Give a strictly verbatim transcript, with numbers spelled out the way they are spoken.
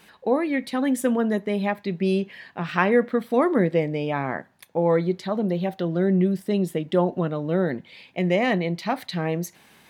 Or you're telling someone that they have to be a higher performer than they are. Or you tell them they have to learn new things they don't want to learn. And then in tough times,